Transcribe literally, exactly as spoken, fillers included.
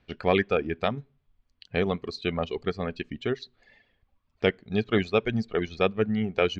že kvalita je tam, hej, len proste máš okreslené tie features, tak nespravíš za päť dní, spravíš za dva dní, dáš ju